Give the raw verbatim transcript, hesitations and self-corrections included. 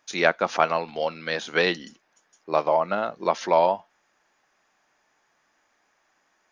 hi ha que fan el món més bell? La dona, la flor.